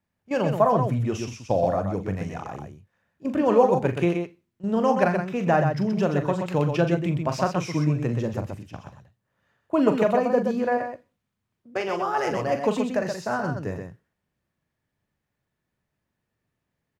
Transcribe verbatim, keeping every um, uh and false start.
Io non farò un video su Sora di OpenAI. In primo luogo perché non ho granché da aggiungere alle cose che ho già detto in passato sull'intelligenza artificiale. Quello che avrei da dire, bene o male, non è così interessante.